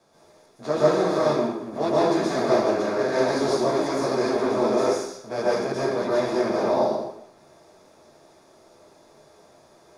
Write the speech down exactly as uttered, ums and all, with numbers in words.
Gentlemen, one, two, three, and just looking at some of the individual lists that didn't bring him at all.